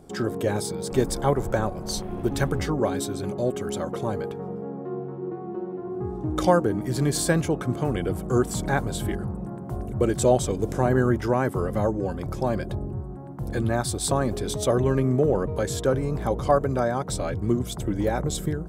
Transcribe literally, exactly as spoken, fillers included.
The mixture of gases gets out of balance. The temperature rises and alters our climate. Carbon is an essential component of Earth's atmosphere, but it's also the primary driver of our warming climate. And NASA scientists are learning more by studying how carbon dioxide moves through the atmosphere